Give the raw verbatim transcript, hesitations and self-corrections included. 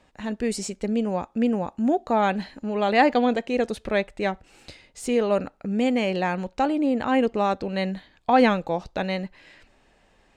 hän pyysi sitten minua, minua mukaan. Mulla oli aika monta kirjoitusprojektia silloin meneillään, mutta oli niin ainutlaatuinen, ajankohtainen